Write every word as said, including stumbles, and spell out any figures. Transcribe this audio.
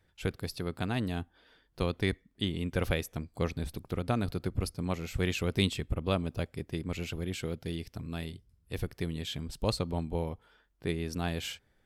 швидкості виконання, то ти і інтерфейс там кожної структури даних, то ти просто можеш вирішувати інші проблеми, так, і ти можеш вирішувати їх там найефективнішим способом, бо ти знаєш,